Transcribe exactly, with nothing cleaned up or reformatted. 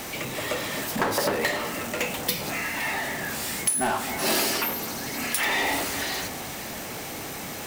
Let's see. Now,